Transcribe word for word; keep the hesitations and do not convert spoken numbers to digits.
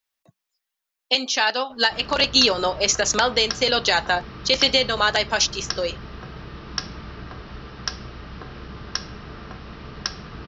En Ĉado la ekoregiono estas maldense loĝata, ĉefe de nomadaj paŝtistoj.